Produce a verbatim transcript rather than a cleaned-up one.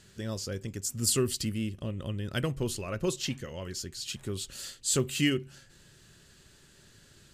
Anything else? I think it's The Serfs T V on on. I don't post a lot. I post Chico obviously because Chico's so cute.